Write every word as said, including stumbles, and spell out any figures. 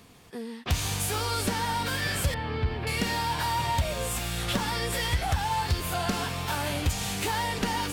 Zusammen sind wir eins, Hand in Hand vereint. Kein Berg